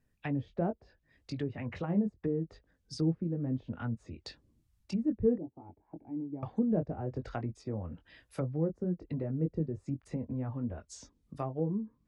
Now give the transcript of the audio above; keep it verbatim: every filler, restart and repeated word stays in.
Eine Stadt, die durch ein kleines Bild so viele Menschen anzieht. Diese Pilgerfahrt hat eine jahrhundertealte Tradition, verwurzelt in der Mitte des siebzehnten Jahrhunderts. Warum?